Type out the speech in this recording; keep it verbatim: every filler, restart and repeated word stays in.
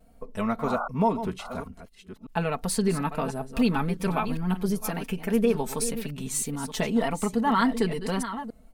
È una cosa molto eccitante. Allora, posso dire una cosa? Prima mi trovavo in una posizione che credevo fosse fighissima, cioè io ero proprio davanti e ho detto